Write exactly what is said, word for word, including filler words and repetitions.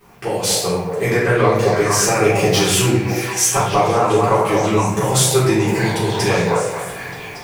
posto, ed è bello anche pensare che Gesù sta parlando proprio di un posto dedicato a te.